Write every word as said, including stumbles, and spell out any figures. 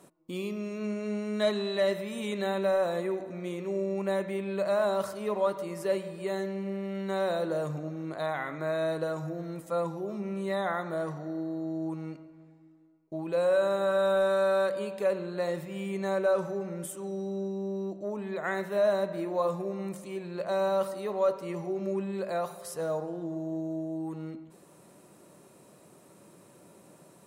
إن الذين لا يؤمنون بالآخرة زينا لهم أعمالهم فهم يعمهون أولئك الذين لهم سوء العذاب وهم في الآخرة هم الأخسرون.